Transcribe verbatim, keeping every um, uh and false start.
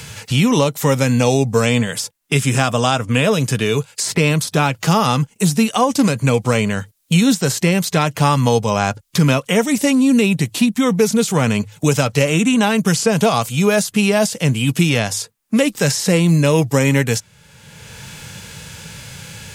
You look for the no-brainers. If you have a lot of mailing to do, Stamps dot com is the ultimate no-brainer. Use the Stamps dot com mobile app to mail everything you need to keep your business running with up to eighty-nine percent off U S P S and U P S. Make the same no-brainer decision.